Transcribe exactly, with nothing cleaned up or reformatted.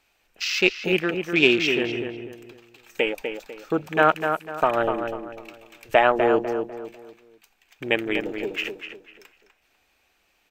Shader creation failed. Could not find valid memory location.